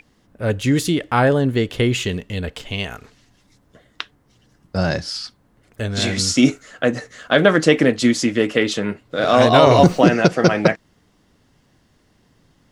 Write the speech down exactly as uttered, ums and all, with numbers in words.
A juicy island vacation in a can. Nice. And then, juicy. I, I've never taken a juicy vacation. I'll, I'll, I'll plan that for my next.